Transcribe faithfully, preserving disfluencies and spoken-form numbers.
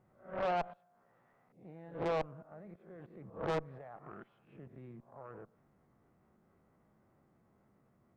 And um, I think it's fair to say bug zappers should be part of